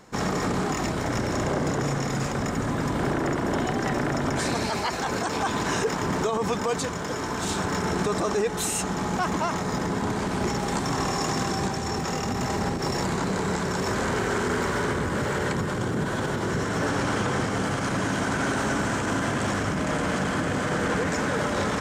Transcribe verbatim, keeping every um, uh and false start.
Dowód macie? To to dyps.